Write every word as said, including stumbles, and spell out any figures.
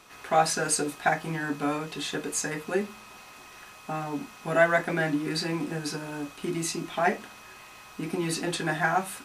process of packing your bow to ship it safely. Um, what I recommend using is a P V C pipe. You can use inch and a half